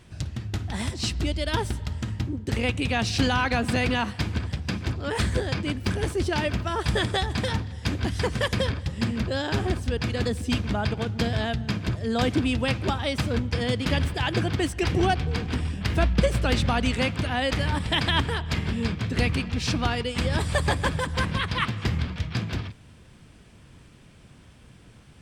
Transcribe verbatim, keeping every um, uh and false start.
Spürt ihr das? Ein dreckiger Schlagersänger. Den fress ich einfach. Es wird wieder eine Siebenmann-Runde. Ähm, Leute wie Wackwise und äh, die ganzen anderen Missgeburten. Verpisst euch mal direkt, Alter. Dreckigen Schweine, ihr.